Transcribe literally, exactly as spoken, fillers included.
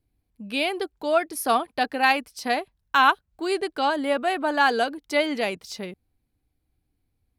गेन्द कोर्टसँ टकराइत छै आ कूदि कऽ लेबय बला लग चलि जाइत छै।